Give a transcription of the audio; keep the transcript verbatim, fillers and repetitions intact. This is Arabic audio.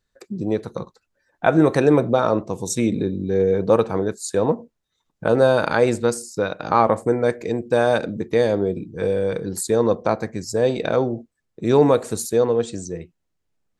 دنيتك اكتر. قبل ما اكلمك بقى عن تفاصيل ال- اداره عمليات الصيانه، انا عايز بس اعرف منك انت بتعمل آه، الصيانه بتاعتك ازاي، او يومك في الصيانه ماشي ازاي.